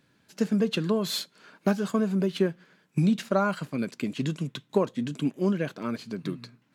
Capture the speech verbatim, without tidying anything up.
het even een beetje los. Laat het gewoon even een beetje niet vragen van het kind. Je doet hem tekort. Je doet hem onrecht aan als je dat doet.